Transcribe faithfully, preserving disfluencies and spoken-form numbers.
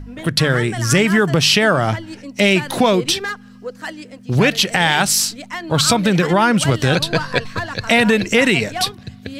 Secretary Xavier Becerra a, quote, witch ass, or something that rhymes with it, and an idiot.